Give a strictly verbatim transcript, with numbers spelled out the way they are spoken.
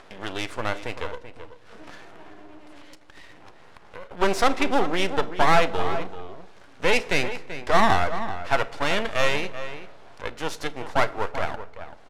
relief when I think of it. When some people read the Bible, they think God had a plan A that just didn't quite work out.